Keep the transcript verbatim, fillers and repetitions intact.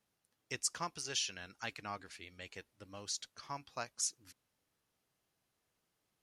Its composition and iconography make it the most complex